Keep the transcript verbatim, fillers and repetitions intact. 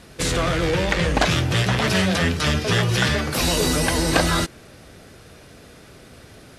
Start walking. Come on, come on.